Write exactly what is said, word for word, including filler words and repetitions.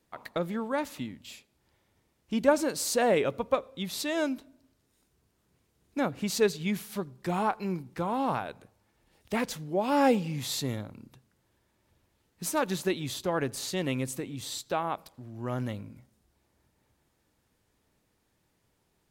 of your refuge. He doesn't say, up, up, up, you've sinned. No, he says, you've forgotten God. That's why you sinned. It's not just that you started sinning, it's that you stopped running.